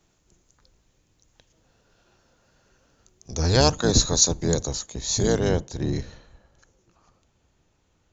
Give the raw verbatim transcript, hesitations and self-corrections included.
доярка из хацапетовки серия три